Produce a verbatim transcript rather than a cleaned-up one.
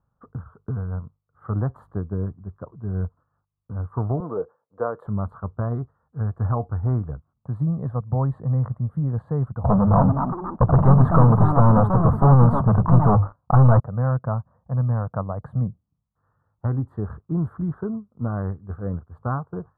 uh, verletste, de, de, de uh, verwonde Duitse maatschappij uh, te helpen helen. Te zien is wat Beuys in negentien vierenzeventig ondernam, dat bekend is komen te staan als de performance met de titel I Like America and America Likes Me. Hij liet zich invliegen naar de Verenigde Staten